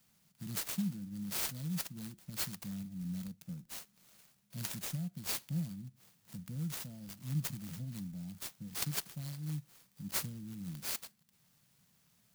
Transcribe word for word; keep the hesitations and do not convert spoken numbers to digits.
It is triggered when the slightest weight presses down on the metal perch. As the trap is sprung, the bird falls into the holding box where it sits quietly until released.